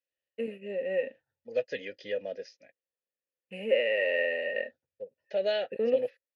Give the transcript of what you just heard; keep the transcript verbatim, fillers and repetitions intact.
ええええええ。もうがっつり雪山ですね。へえ。そう、ただ、その